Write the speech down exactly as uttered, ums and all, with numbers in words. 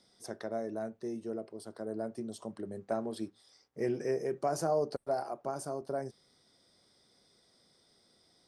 sacar adelante y yo la puedo sacar adelante y nos complementamos y él, él, él pasa otra, pasa otra